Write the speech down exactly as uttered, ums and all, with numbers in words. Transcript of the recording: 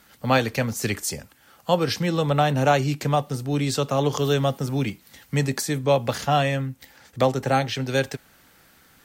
Meile kann man zurückziehen. Aber Schmiedlo menein harai hi kematnes buri, so ta halucha so matnes buri. Mit de ksivba, bachaim, bald de tragisch mit de Werte.